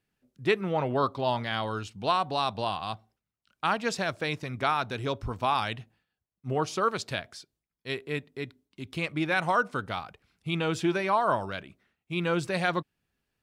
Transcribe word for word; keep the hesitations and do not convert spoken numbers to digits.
didn't want to work long hours, blah, blah, blah. I just have faith in God that he'll provide more service techs. It, it, it, it can't be that hard for God. He knows who they are already. He knows they have a